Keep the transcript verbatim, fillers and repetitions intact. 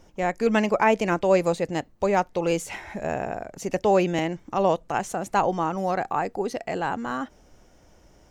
Ja kyllä mä niin kuin äitinä toivoisin, että ne pojat tulisi äh, sitä toimeen aloittaessaan sitä omaa nuoren aikuisen elämää.